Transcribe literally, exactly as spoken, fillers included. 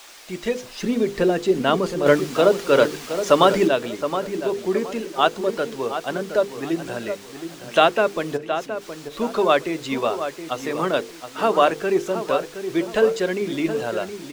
तिथेच श्री विठ्ठलाचे नामस्मरण करत करत समाधी लागली. समाधी व कुडीतील आत्मतत्व अनंतात विलीन झाले. जाता पंढरीचा सुख वाटे जीवा असे म्हणत हा वारकरी संत विठ्ठल चरणी लीन झाला.